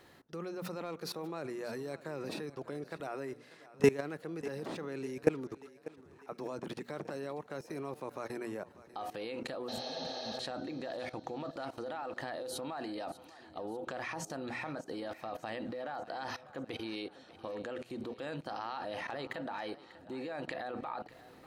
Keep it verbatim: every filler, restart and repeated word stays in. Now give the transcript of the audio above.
Dowladda Federaalka Soomaaliya ayaa ka hadashay duqeyn ka dhacday deegaano ka mid ah Hirshabelle iyo Galmudug. Cabduqaadir Jakarta ayaa warkaasi inoo faahfaahinaya. Afhayeenka wasaaradda ee xukuumadda federaalka ee Soomaaliya Abuukar Xasan Maxamed ayaa faahfaahin dheeraad ah ka bixiyay howlgalkii duqeynta ah ee xalay ka dhacay deegaanka Eelbacad